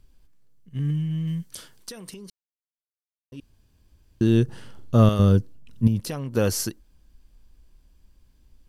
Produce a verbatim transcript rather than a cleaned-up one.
嗯，这样听起来，呃，你这样的是